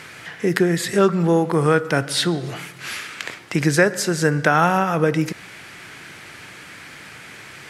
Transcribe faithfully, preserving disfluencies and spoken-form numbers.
es irgendwo gehört dazu. Die Gesetze sind da, aber die